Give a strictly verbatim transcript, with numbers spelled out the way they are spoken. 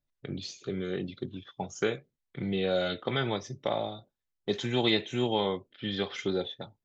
du système euh, éducatif français. Mais euh, quand même, ouais, c'est pas. Il y a toujours, il y a toujours euh, plusieurs choses à faire.